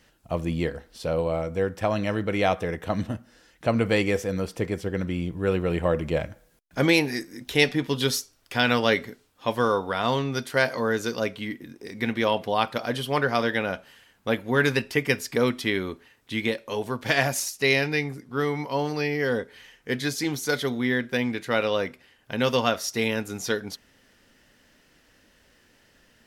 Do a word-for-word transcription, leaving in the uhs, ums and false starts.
of the year. So uh, they're telling everybody out there to come come to Vegas, and those tickets are going to be really, really hard to get. I mean, can't people just kind of like hover around the track, or is it like you going to be all blocked up? I just wonder how they're going to, like, where do the tickets go to? Do you get overpass standing room only? Or it just seems such a weird thing to try to, like, I know they'll have stands in certain.